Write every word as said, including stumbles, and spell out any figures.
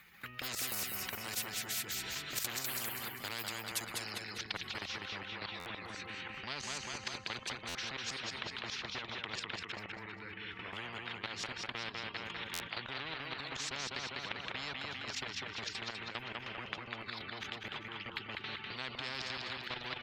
На обязе